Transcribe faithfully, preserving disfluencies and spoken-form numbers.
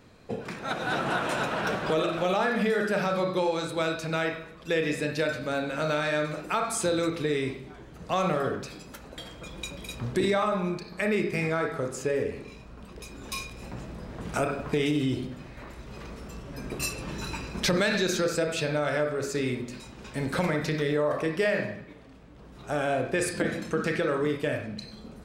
Well, well, I'm here to have a go as well tonight, ladies and gentlemen, and I am absolutely honoured, beyond anything I could say, at the tremendous reception I have received in coming to New York again uh, this particular weekend.